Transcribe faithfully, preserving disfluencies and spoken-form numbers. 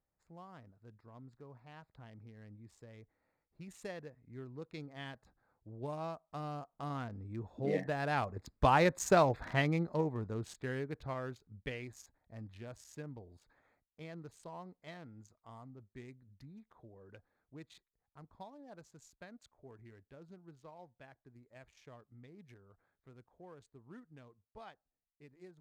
line. The drums go halftime here, and you say, he said you're looking at wa-uh-un. You hold yeah. that out. It's by itself hanging over those stereo guitars, bass, and just cymbals. And the song ends on the big D chord, which I'm calling that a suspense chord here. It doesn't resolve back to the F sharp major for the chorus, the root note, but it is